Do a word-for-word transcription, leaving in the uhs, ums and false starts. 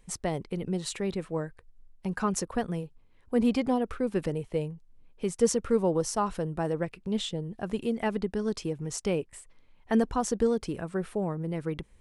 spent in administrative work, and consequently, when he did not approve of anything, his disapproval was softened by the recognition of the inevitability of mistakes and the possibility of reform in every department.